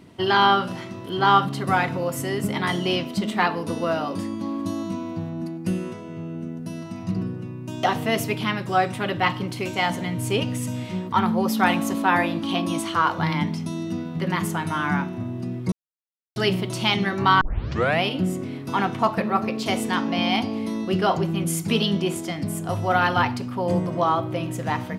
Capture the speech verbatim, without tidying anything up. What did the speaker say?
Love, love to ride horses, and I live to travel the world. I first became a globetrotter back in two thousand six on a horse riding safari in Kenya's heartland, the Masai Mara. For ten remarkable days on a pocket rocket chestnut mare, we got within spitting distance of what I like to call the wild things of Africa.